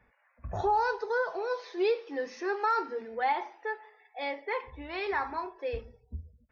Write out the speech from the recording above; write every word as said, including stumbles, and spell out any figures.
Prendre ensuite le chemin de l'ouest et effectuer la montée.